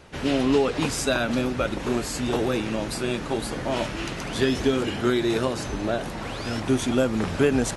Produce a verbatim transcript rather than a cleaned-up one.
We're on Lower East Side, man. We about to go and C O A, you know what I'm saying? Coast of Arm. J Dub, the grade A hustler, man. You know, Deuce eleven, the business.